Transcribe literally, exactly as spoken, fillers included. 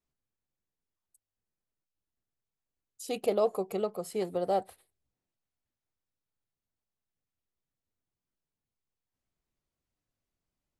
Sí, qué loco, qué loco, sí, es verdad.